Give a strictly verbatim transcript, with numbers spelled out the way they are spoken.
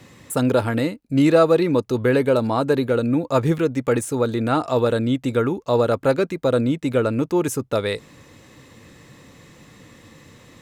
ಸಂಗ್ರಹಣೆ, ನೀರಾವರಿ ಮತ್ತು ಬೆಳೆಗಳ ಮಾದರಿಗಳನ್ನು ಅಭಿವೃದ್ಧಿಪಡಿಸುವಲ್ಲಿನ ಅವರ ನೀತಿಗಳು ಅವರ ಪ್ರಗತಿಪರ ನೀತಿಗಳನ್ನು ತೋರಿಸುತ್ತವೆ.